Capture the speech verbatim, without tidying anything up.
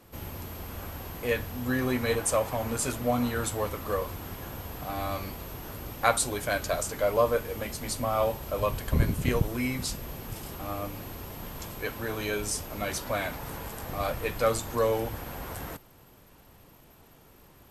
it really made itself home. This is one year's worth of growth. Um, absolutely fantastic. I love it. It makes me smile. I love to come in and feel the leaves. Um, it really is a nice plant. Uh, it does grow